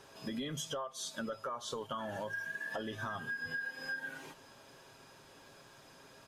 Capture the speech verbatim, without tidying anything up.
The game starts in the castle town of Alihan.